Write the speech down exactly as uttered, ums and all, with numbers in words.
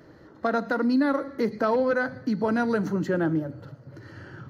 para terminar esta obra y ponerla en funcionamiento.